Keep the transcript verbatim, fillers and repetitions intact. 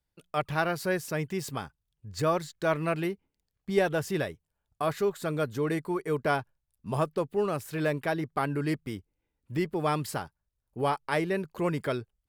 अठार सय सैँतिसमा जर्ज टर्नरले पियादसीलाई अशोकसँग जोडेको एउटा महत्त्वपूर्ण श्रीलङ्काली पाण्डुलिपि दीपवाम्सा वा आइल्यान्ड क्रोनिकल